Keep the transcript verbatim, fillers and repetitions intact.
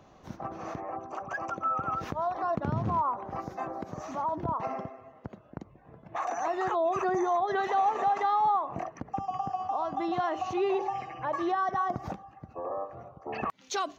Ôi trời đỡ bò. Bò bò. Ôi trời ôi trời ôi trời ôi trời ôi. Ôi bây giờ si. À bây giờ đây. Chop.